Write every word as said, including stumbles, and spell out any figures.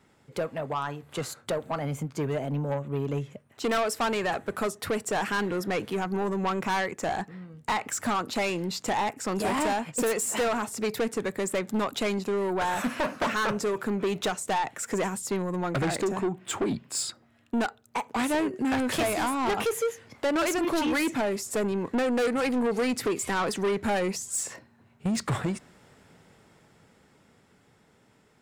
Don't know why, just don't want anything to do with it anymore, really. Do you know what's funny? That because Twitter handles make you have more than one character, mm. X can't change to X on yeah, Twitter, so it still has to be Twitter because they've not changed the rule where the handle can be just X because it has to be more than one are character. Are they still called tweets? No, I don't know no if kisses, they are. No kisses. They're not even called reposts anymore. No, no, not even called retweets now. It's reposts. He's got. He's